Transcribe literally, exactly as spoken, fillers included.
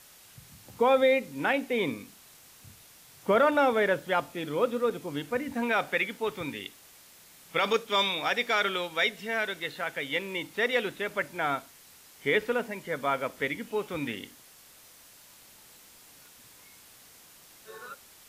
Covid nineteen corona virus వ్యాప్తి రోజు రోజుకు విపరీతంగా పెరిగిపోతుంది. ప్రభుత్వం, అధికారులు, వైద్య ఆరోగ్య శాఖ ఎన్ని చర్యలు చేపట్టినా కేసుల సంఖ్య బాగా పెరిగిపోతుంది.